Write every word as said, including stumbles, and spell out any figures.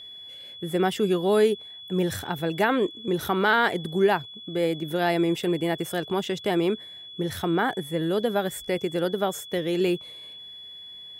זה משהו הירואי, מלח... אבל גם מלחמה דגולה בדברי הימים של מדינת ישראל, כמו ששת הימים, מלחמה זה לא דבר אסתטי, זה לא דבר סטרילי.